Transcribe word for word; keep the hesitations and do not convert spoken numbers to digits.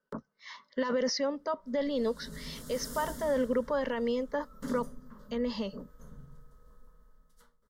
La versión top de Linux es parte del grupo de herramientas ProcNG.